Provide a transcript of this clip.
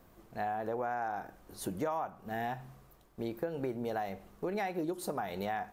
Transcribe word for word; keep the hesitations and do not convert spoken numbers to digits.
นะเรียกว่าสุดยอดนะมีเครื่องบินมีอะไรพูดง่ายคือยุคสมัยเนี้ย